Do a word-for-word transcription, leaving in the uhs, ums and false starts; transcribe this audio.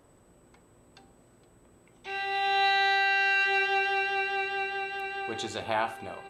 which is a half note.